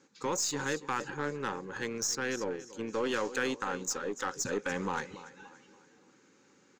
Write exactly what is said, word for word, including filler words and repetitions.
嗰次喺八鄉南慶西路見到有雞蛋仔格仔餅賣。